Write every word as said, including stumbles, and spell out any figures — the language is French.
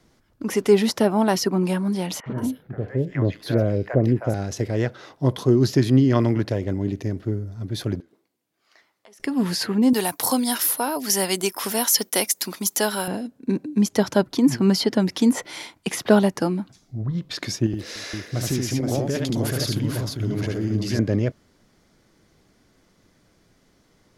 Donc c'était juste avant la Seconde Guerre mondiale, c'est ça? Tout à fait. Et Donc, ensuite, il a terminé sa, sa carrière entre aux États-Unis et en Angleterre également. Il était un peu, un peu sur les deux. Est-ce que vous vous souvenez de la première fois où vous avez découvert ce texte, donc Mister Euh, Mister Tompkins ou Monsieur Tompkins explore l'atome? Oui, puisque c'est, bah, c'est, c'est mon grand-père qui m'a offert ce livre. Donc j'avais une dizaine d'années.